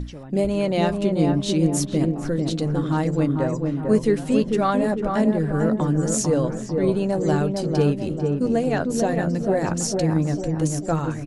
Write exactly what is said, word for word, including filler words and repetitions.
Many an afternoon she had spent perched in the high window, with her feet drawn up under her on the sill, reading aloud to Davy, who lay outside on the grass staring up at the sky.